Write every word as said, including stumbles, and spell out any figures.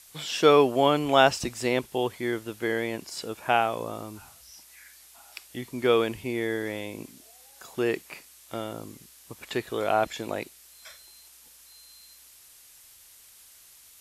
Let's show one last example here of the variants of how um, you can go in here and click um, a particular option, like